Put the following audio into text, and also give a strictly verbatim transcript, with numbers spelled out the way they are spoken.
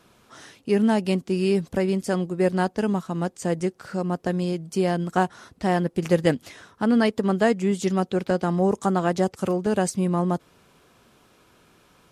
ИРНА агенттиги провинциянын губернатору Махамад Садик Матамедиянга таянып билдирди. Анын айтымында жүз жыйырма төрт адам ооруканага жаткырылды. Расмий маалымат